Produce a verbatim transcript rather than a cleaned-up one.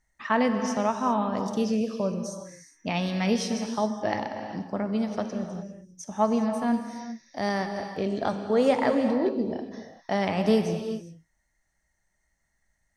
حالت بصراحة الكيجي دي خالص. يعني ماليش صحاب آه، مقربين الفترة دي. صحابي مثلا آه، الأقوياء قوي دول آه، إعدادي.